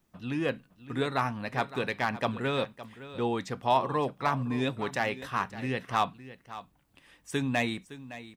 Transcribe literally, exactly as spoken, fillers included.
เลือดเรื้อรังนะครับเกิดอาการกำเริบโดยเฉพาะโรคกล้ามเนื้อหัวใจขาดเลือดครับซึ่งใน